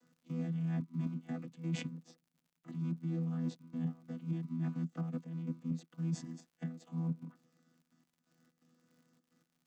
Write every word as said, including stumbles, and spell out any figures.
He had had many habitations, but he realized now that he had never thought of any of these places as home.